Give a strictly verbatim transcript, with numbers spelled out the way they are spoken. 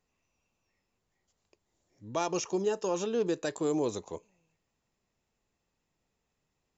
бабушка у меня тоже любит такую музыку